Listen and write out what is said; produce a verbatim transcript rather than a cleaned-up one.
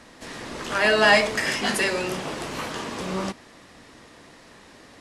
I like 이재훈.